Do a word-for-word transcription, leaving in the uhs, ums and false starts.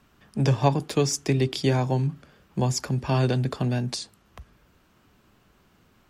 The Hortus Deliciarum was compiled in the convent.